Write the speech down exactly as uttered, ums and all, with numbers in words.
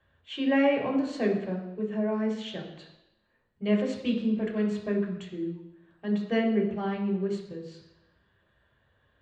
She lay on the sofa with her eyes shut, never speaking but when spoken to, and then replying in whispers.